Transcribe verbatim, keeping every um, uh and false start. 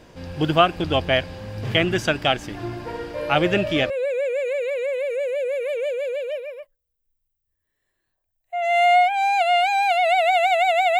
बुधवार को दोपहर केंद्र सरकार से आवेदन किया।